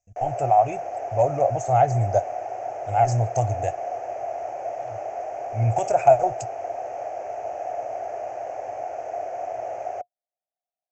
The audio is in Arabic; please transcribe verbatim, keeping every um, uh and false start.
قمت العريض بقول له بص انا عايز من ده، انا عايز من الطاجن ده، من كتر حلاوته.